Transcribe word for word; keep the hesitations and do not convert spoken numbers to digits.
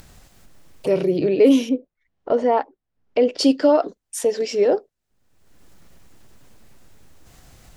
Terrible. O sea, el chico se suicidó.